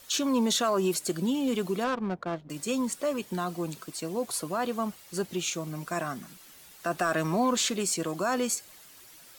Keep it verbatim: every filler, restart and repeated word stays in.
чем не мешало Евстигнею регулярно каждый день ставить на огонь котелок с варевом, запрещенным Кораном. Татары морщились и ругались,